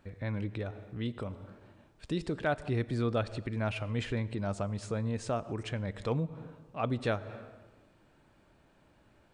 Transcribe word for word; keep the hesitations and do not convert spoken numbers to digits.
Energia, výkon. V týchto krátkych epizódach ti prinášam myšlienky na zamyslenie sa určené k tomu, aby ťa